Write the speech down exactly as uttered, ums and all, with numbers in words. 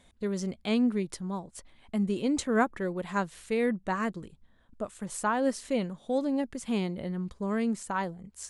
There was an angry tumult, and the interrupter would have fared badly, but for Silas Finn holding up his hand and imploring silence.